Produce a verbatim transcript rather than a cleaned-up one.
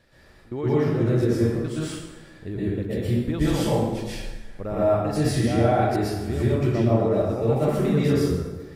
E hoje, hoje um grande exemplo disso é que, pessoalmente, para prestigiar esse evento de inauguração da Frieza,